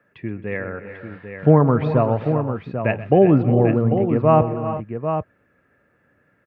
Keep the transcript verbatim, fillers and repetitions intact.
to their, to their former self, former self that Bull is more willing to give up, to give up.